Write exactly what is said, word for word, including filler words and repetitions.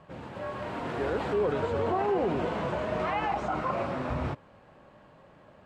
Yeah, this water's cold.